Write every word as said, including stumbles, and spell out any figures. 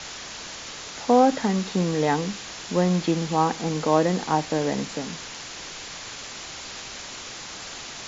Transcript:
Paul Tan Kim Liang, Wen Jinhua, and Gordon Arthur Ransome.